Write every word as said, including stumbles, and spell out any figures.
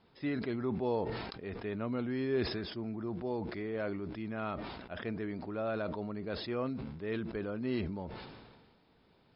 Sí, el que el grupo este, No Me Olvides es un grupo que aglutina a gente vinculada a la comunicación del peronismo.